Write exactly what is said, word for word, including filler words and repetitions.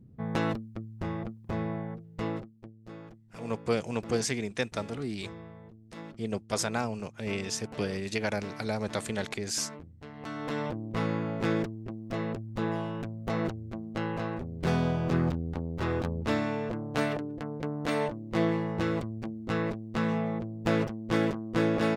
Uno puede, uno puede seguir intentándolo y, y no pasa nada, uno eh, se puede llegar al- a la meta final que es...